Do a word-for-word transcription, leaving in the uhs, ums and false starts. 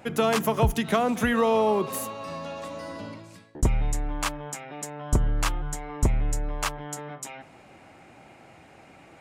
Bitte einfach auf die Country Roads.